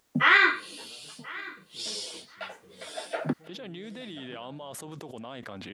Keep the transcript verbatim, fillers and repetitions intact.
じゃあニューデリーであんま遊ぶとこない感じ？